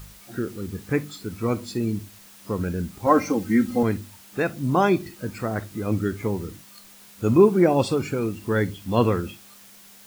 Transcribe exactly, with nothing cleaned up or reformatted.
accurately depicts the drug scene from an impartial viewpoint that might attract younger children. The movie also shows Greg's mother's